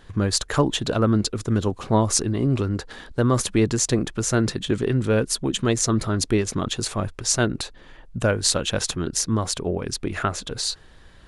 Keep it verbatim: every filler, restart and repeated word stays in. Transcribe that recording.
most cultured element of the middle class in England, there must be a distinct percentage of inverts, which may sometimes be as much as five percent, though such estimates must always be hazardous.